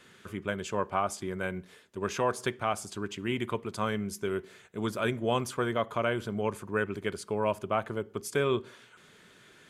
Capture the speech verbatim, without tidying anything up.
Murphy playing a short pass to you, and then there were short stick passes to Richie Reid a couple of times. There, it was I think once where they got cut out and Waterford were able to get a score off the back of it, but still